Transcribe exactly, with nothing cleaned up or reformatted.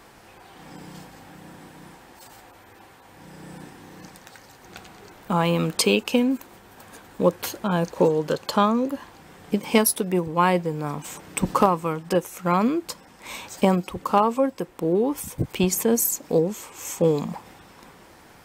I am taking what I call the tongue. It has to be wide enough to cover the front and to cover the both pieces of foam.